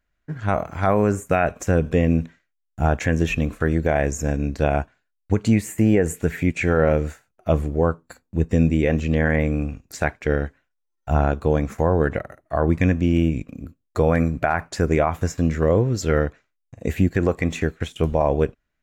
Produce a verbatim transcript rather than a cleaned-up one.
How how has that uh, been uh, transitioning for you guys, and uh, what do you see as the future of of work within the engineering sector uh, going forward? Are, are we going to be going back to the office in droves, or if you could look into your crystal ball, what